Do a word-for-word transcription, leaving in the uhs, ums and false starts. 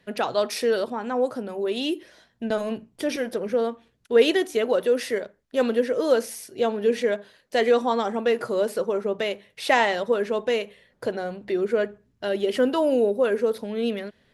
找到吃的的话，那我可能唯一能就是怎么说呢？唯一的结果就是要么就是饿死，要么就是在这个荒岛上被渴死，或者说被晒了，或者说被可能比如说呃野生动物或者说丛林里面。